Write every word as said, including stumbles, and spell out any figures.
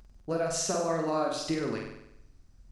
Let us sell our lives dearly.